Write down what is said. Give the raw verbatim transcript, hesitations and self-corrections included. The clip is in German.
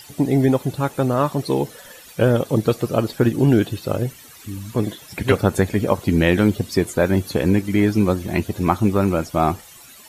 irgendwie noch einen Tag danach und so äh, und dass das alles völlig unnötig sei. Mhm. Und es gibt ja doch tatsächlich auch die Meldung, ich habe sie jetzt leider nicht zu Ende gelesen, was ich eigentlich hätte machen sollen, weil es war